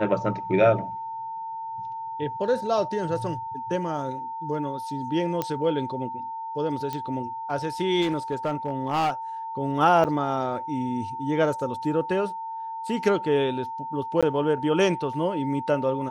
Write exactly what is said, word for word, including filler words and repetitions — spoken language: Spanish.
bastante cuidado. Eh, por ese lado tienes razón. El tema, bueno, si bien no se vuelven como, podemos decir, como asesinos que están con, a- con un arma y, y llegar hasta los tiroteos, sí creo que les, pu- los puede volver violentos, ¿no? Imitando algunas